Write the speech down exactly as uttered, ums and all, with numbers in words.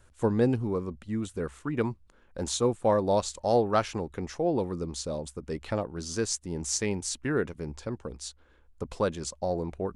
for men who have abused their freedom and so far lost all rational control over themselves that they cannot resist the insane spirit of intemperance. The pledge is all important.